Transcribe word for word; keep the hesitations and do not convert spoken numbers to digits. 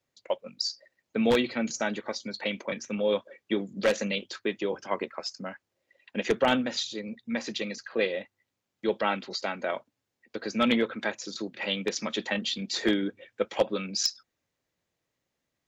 problems. The more you can understand your customers' pain points, the more you'll resonate with your target customer. And if your brand messaging messaging is clear, your brand will stand out, because none of your competitors will be paying this much attention to the problems